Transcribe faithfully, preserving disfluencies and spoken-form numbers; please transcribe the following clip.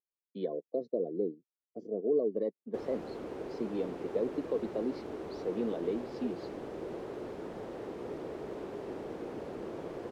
I al cos de la llei es regula el dret de cens, sigui emfitèutic o vitalici, seguint la llei sis.